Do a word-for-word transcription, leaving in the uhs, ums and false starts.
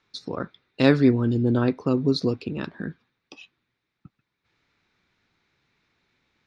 floor. Everyone in the nightclub was looking at her.